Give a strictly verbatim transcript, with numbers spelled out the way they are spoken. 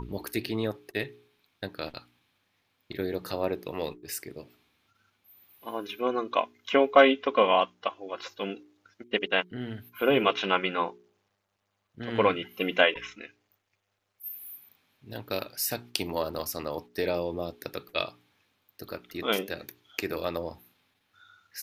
目的によってなんかいろいろ変わると思うんですけど。ああ、自分はなんか、教会とかがあった方がちょっと見てみたい。うん。古い街並みのうところにん。行ってみたいですね。なんかさっきもあのそのお寺を回ったとかとかって言っはい。てたけど、あの